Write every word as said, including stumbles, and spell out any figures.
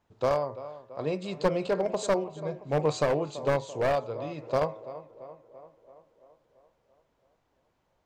Tal. Além de também que é bom pra saúde, né? Bom pra saúde, se dá uma suada ali e tal.